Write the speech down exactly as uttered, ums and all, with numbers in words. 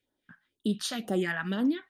i Txeca i Alemanya